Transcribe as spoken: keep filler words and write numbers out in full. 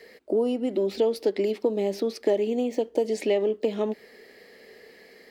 کوئی بھی دوسرا اس تکلیف کو محسوس کر ہی نہیں سکتا جس لیول پہ ہم